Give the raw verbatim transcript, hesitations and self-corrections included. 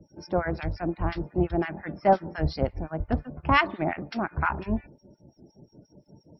stores are sometimes, and even I've heard sales associates are like, this is cashmere, it's not cotton.